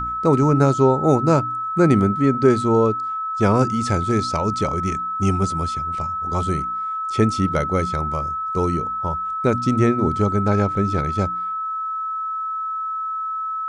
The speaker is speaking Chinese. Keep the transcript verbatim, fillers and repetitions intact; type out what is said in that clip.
那我就问他说，哦，那那你们面对说想要遗产税少缴一点，你有没有什么想法？我告诉你，千奇百怪想法都有。那今天我就要跟大家分享一下